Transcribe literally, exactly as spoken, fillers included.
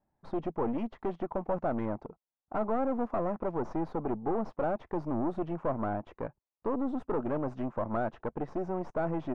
de políticas de comportamento. Agora eu vou falar para vocês sobre boas práticas no uso de informática. Todos os programas de informática precisam estar registrados